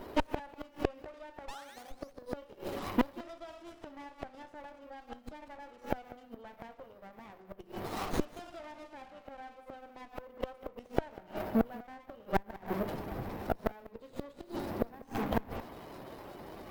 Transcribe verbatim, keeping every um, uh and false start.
મુલાકાતો લેવામાં આવી હતી.